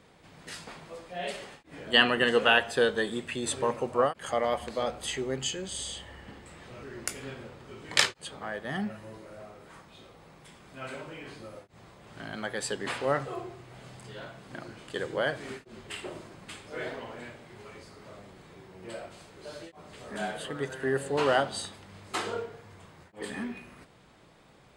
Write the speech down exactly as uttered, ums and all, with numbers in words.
Okay. Again, we're going to go back to the E P Sparkle brush. Cut off about two inches. Tie it in. And like I said before, you know, get it wet. It's going to be three or four wraps. Get in.